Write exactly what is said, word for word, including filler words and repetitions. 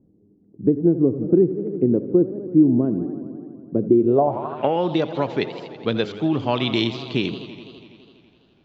Business was brisk in the first few months, but they lost all their profits when the school holidays came.